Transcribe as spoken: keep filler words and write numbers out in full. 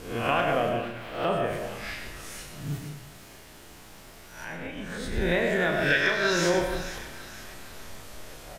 talk about it. Okay. I think you should answer that, but I don't really know.